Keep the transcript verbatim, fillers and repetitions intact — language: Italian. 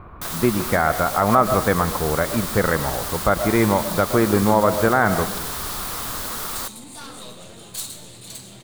dedicata a un altro tema ancora, il terremoto. Partiremo da quello in Nuova Zelanda.